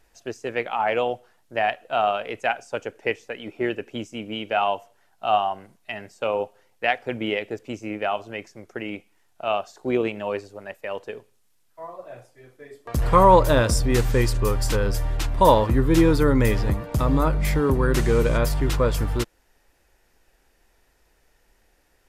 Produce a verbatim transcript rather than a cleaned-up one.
specific idle that uh, it's at such a pitch that you hear the P C V valve. Um, and so that could be it, because P C V valves make some pretty uh, squealing noises when they fail to. Carl S. via Facebook. Carl S. via Facebook says, Paul, your videos are amazing. I'm not sure where to go to ask you a question for this.